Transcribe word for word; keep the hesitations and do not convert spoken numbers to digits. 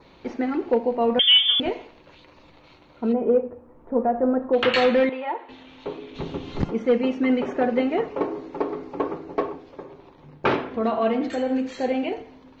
इसमें हम cocoa powder लेंगे। हमने एक छोटा चम्मच कोको पाउडर लिया, इसे भी इसमें मिक्स कर देंगे। थोड़ा ऑरेंज कलर मिक्स करेंगे।